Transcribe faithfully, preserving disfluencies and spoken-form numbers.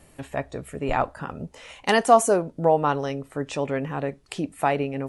effective for the outcome. And it's also role modeling for children how to keep fighting and